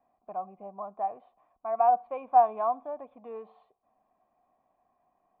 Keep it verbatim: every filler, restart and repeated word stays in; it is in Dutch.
Ik ben ook niet helemaal thuis. Maar er waren twee varianten, dat je dus